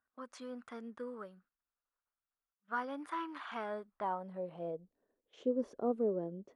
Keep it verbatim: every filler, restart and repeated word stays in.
What do you intend doing? Valentine held down her head. She was overwhelmed.